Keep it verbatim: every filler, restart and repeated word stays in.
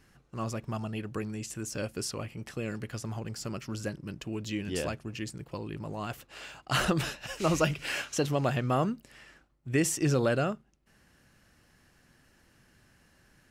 And I was like, Mum, I need to bring these to the surface so I can clear them because I'm holding so much resentment towards you and yeah. it's like reducing the quality of my life. Um, and I was like, I said to Mum, like, hey, Mum, this is a letter.